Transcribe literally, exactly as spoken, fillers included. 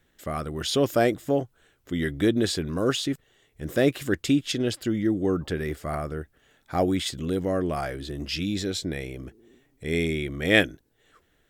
Father, we're so thankful for your goodness and mercy, and thank you for teaching us through your word today, Father, how we should live our lives. In Jesus' name, amen.